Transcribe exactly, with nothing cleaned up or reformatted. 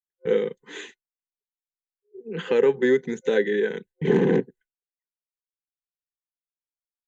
آه. خراب بيوت مستعجل يعني.